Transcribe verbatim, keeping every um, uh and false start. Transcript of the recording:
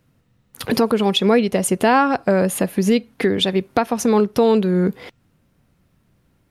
le temps que je rentre chez moi, il était assez tard. Euh, ça faisait que j'avais pas forcément le temps de